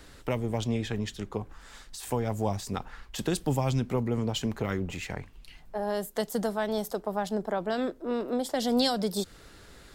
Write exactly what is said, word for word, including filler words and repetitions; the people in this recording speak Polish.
sprawy ważniejsze niż tylko swoja własna. Czy to jest poważny problem w naszym kraju dzisiaj? Zdecydowanie jest to poważny problem. Myślę, że nie od dziś.